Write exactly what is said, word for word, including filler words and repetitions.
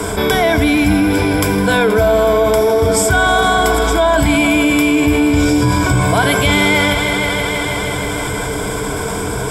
Mary, the Rose of Tralee. But again,